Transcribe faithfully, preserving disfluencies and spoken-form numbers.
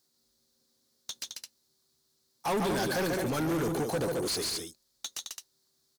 Audu na karin kumallo da koko da kosai.